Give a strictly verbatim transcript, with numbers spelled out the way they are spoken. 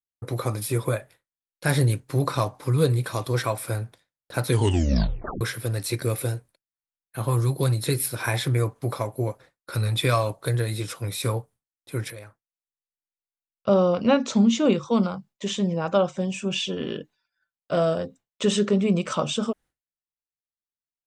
补考的机会，但是你补考不论你考多少分，它最后六十分的及格分。然后如果你这次还是没有补考过，可能就要跟着一起重修，就是这样。呃，那重修以后呢，就是你拿到的分数是，呃，就是根据你考试后。